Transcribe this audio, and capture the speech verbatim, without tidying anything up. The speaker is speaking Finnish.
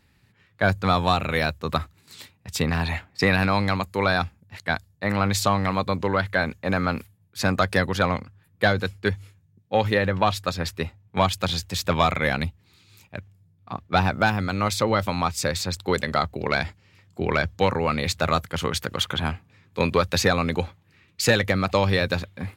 käyttämään varria. Että, tota, että siinähän, se, siinähän ne ongelmat tulee ja ehkä Englannissa ongelmat on tullut ehkä enemmän sen takia, kun siellä on käytetty ohjeiden vastaisesti, vastaisesti sitä varria, niin vähemmän noissa UEFA-matseissa sitten kuitenkaan kuulee, kuulee porua niistä ratkaisuista, koska se tuntuu, että siellä on niinku selkeämmät ohjeet ja